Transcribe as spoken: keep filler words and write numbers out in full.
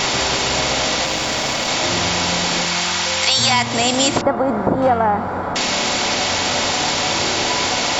Приятно иметь с тобой дело.